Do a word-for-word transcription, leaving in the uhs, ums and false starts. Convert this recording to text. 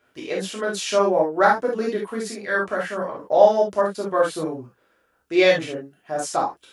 The instruments show a rapidly decreasing air pressure on all parts of Barsoom. The engine has stopped.